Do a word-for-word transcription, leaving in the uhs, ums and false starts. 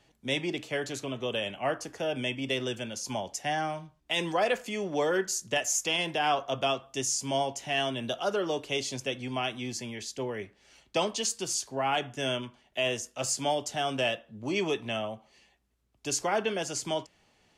Maybe the character's going to go to Antarctica. Maybe they live in a small town. And write a few words that stand out about this small town and the other locations that you might use in your story. Don't just describe them as a small town that we would know. Describe them as a small